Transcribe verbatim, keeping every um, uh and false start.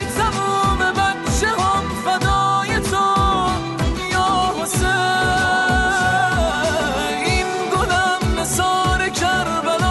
تمام بچه هم فدای تو یا حسین. این گلم نثار کربلا